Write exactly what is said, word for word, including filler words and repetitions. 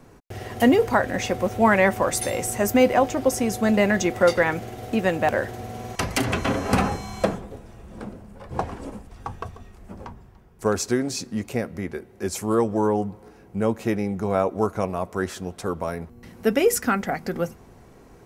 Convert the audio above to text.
A new partnership with Warren Air Force Base has made L C C C's wind energy program even better. For our students, you can't beat it. It's real world, no kidding, go out, work on an operational turbine. The base contracted with